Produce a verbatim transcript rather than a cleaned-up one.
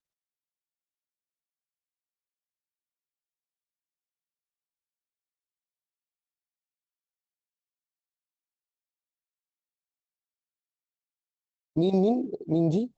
مين مين مين دي؟